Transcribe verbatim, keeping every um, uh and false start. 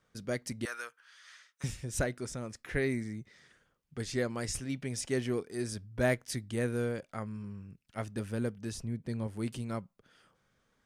back together. Cycle sounds crazy, but yeah, my sleeping schedule is back together. Um, I've developed this new thing of waking up